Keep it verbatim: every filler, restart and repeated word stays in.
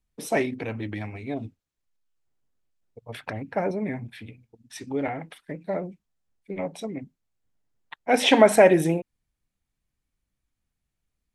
Eu sair pra beber amanhã, eu vou ficar em casa mesmo, filho. Vou me segurar pra ficar em casa. Final de semana. Assistir uma sériezinha.